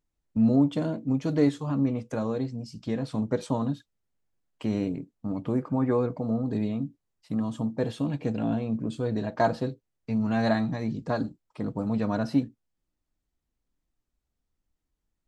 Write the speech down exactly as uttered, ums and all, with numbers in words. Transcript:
Mucha, muchos de esos administradores ni siquiera son personas que, como tú y como yo, del común, de bien, sino son personas que trabajan incluso desde la cárcel en una granja digital, que lo podemos llamar así.